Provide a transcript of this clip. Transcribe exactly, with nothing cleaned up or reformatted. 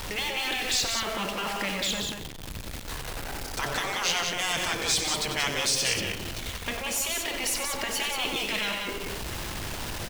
Леня написала под лавкой лежит. Так кому же мне это письмо тебя вести? Отнеси это письмо Татьяне Игоревне.